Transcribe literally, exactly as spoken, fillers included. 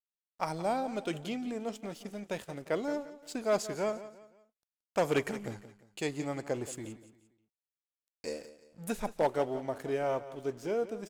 Αλλά με τον Gimli, ενώ στην αρχή δεν τα είχαν καλά, σιγά σιγά τα βρήκανε και γίνανε καλοί φίλοι. Ε, δεν θα πω κάπου μακριά που δεν ξέρετε,